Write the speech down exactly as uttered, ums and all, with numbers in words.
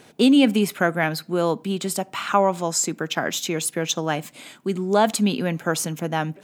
any of these programs will be just a powerful supercharge to your spiritual life. We'd love to meet you in person for them.